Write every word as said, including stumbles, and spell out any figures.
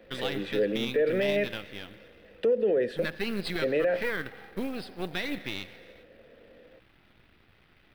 servicio del Internet, todo eso genera